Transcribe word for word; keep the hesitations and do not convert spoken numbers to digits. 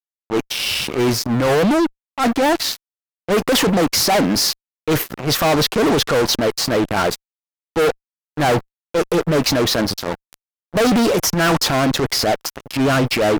which is normal, I guess. I mean, this would make sense if his father's killer was called Snake Eyes. But, no, it, it makes no sense at all. Maybe it's now time to accept that G I. Joe